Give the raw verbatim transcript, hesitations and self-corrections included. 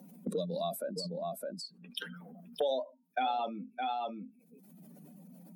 level offense. Level offense. Well, um, um,